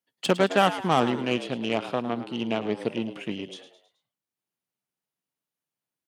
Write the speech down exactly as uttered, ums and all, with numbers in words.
Tybed all Mali wneud hynny achos mam gi newydd yr un pryd?